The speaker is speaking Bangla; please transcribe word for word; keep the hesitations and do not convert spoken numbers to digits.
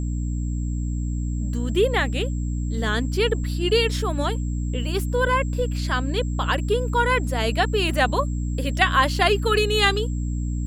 দুদিন আগে লাঞ্চের ভিড়ের সময় রেস্তোরাঁর ঠিক সামনে পার্কিং করার জায়গা পেয়ে যাব এটা আশাই করিনি আমি!